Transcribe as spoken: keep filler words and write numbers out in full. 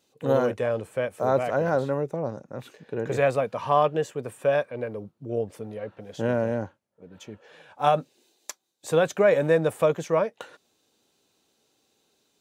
all right. the way down the fet for That's, the back. I have never thought of that. That's a good idea. Because it has like the hardness with the fet and then the warmth and the openness yeah, with, yeah. The, with the tube. Um, so that's great. And then the Focusrite?